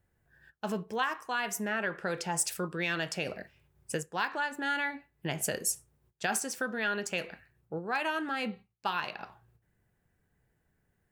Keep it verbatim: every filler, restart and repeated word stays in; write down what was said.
of a Black Lives Matter protest for Breonna Taylor. It says Black Lives Matter, and it says Justice for Breonna Taylor, right on my bio.